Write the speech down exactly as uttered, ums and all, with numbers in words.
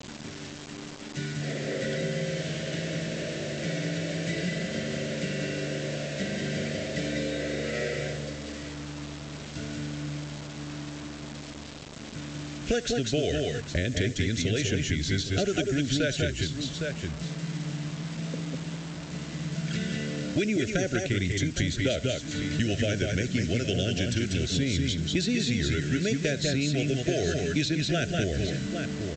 Flex the board and take the insulation pieces out of the groove sections. When you are fabricating two-piece ducts, you will find that making one of the longitudinal seams is easier if you make that seam while the board is in flat form.